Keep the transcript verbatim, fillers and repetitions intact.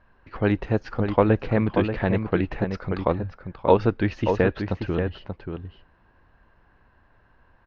Die Qualitätskontrolle käme durch keine Qualitätskontrolle, außer durch sich selbst natürlich.